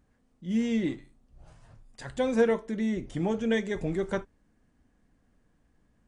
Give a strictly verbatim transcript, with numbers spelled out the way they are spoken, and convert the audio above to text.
이 작전 세력들이 김어준에게 공격한